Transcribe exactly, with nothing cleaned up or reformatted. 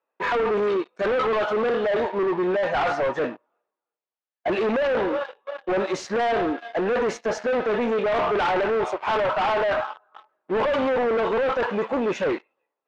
حوله كنظرة من لا يؤمن بالله عز وجل. الإيمان والإسلام الذي استسلمت به لرب العالمين سبحانه وتعالى يغير نظرتك لكل شيء.